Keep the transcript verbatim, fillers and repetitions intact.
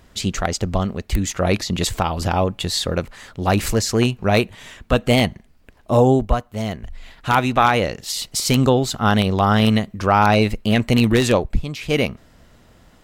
He tries to bunt with two strikes and just fouls out just sort of lifelessly, right? But then, oh, but then, Javi Baez singles on a line drive. Anthony Rizzo pinch hitting.